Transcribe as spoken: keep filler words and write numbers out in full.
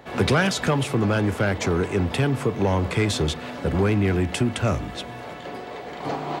The glass comes from the manufacturer in ten-foot-long cases that weigh nearly two tons.